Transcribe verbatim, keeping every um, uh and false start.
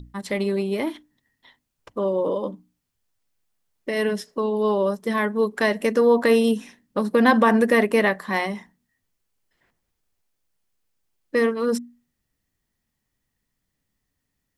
चढ़ी हुई है। तो फिर उसको वो झाड़ फूक करके तो वो कहीं उसको ना बंद करके रखा है। फिर वो